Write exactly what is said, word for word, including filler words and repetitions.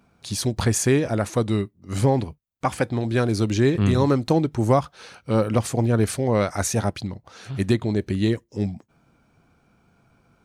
qui sont pressés à la fois de vendre parfaitement bien les objets mmh. et en même temps de pouvoir euh, leur fournir les fonds euh, assez rapidement. Mmh. Et dès qu'on est payé, on